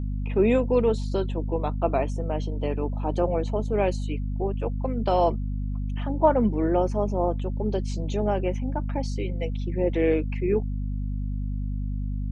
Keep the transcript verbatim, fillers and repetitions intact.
교육으로서 조금 아까 말씀하신 대로 과정을 서술할 수 있고 조금 더 한 걸음 물러서서 조금 더 진중하게 생각할 수 있는 기회를 교육